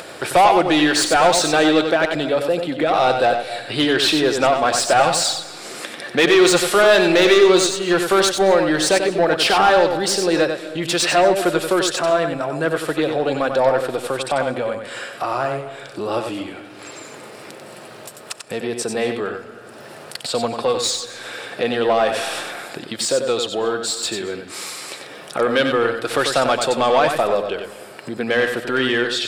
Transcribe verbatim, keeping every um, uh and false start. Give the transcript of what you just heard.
Your thought would be your spouse, and now you look back and you go, thank you, God, that he or she is not my spouse. Maybe it was a friend, maybe it was your firstborn, your secondborn, a child recently that you just held for the first time, and I'll never forget holding my daughter for the first time and going, I love you. Maybe it's a neighbor, someone close in your life that you've said those words to. And I remember the first time I told my wife I loved her. We've been married for three years.